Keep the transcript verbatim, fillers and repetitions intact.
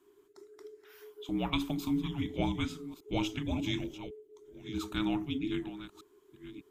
So what is functions will be always positive or zero. So this cannot be negative on x.